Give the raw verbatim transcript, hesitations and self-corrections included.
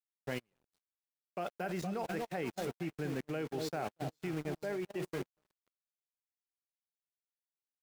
But that is not the case for people in the global south, consuming a very different